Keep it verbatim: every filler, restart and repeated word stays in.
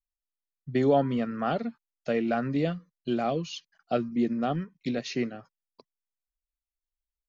Viu a Myanmar, Tailàndia, Laos, el Vietnam i la Xina.